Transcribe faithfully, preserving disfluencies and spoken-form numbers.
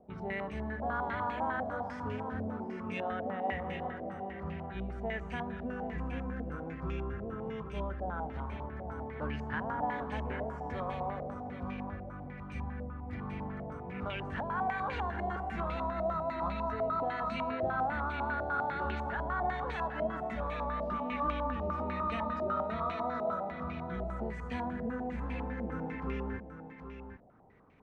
이 세상 그 누구보다 널 사랑하겠어. 널 사랑하겠어. 언제까지나 널 사랑하겠어. 지금 이 순간처럼 이 세상 그 누구